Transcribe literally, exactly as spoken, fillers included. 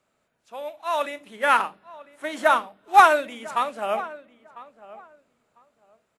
从奥林匹亚飞向万里长城。